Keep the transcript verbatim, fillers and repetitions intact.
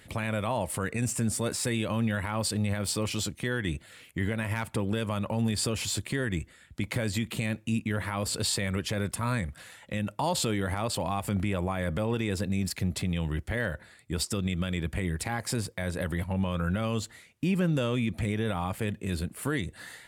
plan at all. For instance, let's say you own your house and you have Social Security. You're going to have to live on only Social Security because you can't eat your house a sandwich at a time. And also your house will often be a liability as it needs continual repair. You'll still need money to pay your taxes, as every homeowner knows. Even though you paid it off, it isn't free.